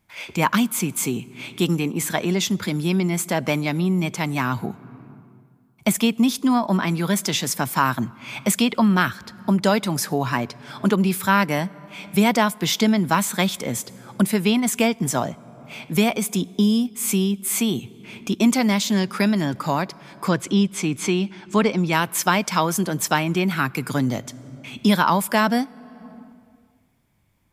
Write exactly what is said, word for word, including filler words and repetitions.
Der I C C gegen den israelischen Premierminister Benjamin Netanyahu. Es geht nicht nur um ein juristisches Verfahren, es geht um Macht, um Deutungshoheit und um die Frage, wer darf bestimmen, was Recht ist und für wen es gelten soll. Wer ist die I C C? Die International Criminal Court, kurz I C C, wurde im Jahr zweitausendzwei in Den Haag gegründet. Ihre Aufgabe?